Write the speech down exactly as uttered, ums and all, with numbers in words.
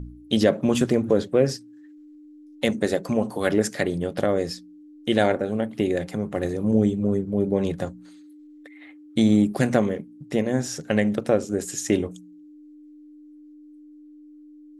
Y ya mucho tiempo después empecé a como a cogerles cariño otra vez. Y la verdad es una actividad que me parece muy, muy, muy bonita. Y cuéntame, ¿tienes anécdotas de este estilo?